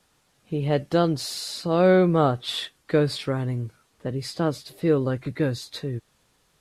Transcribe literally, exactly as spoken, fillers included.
He had done so much ghost writing that he starts to feel like a ghost too.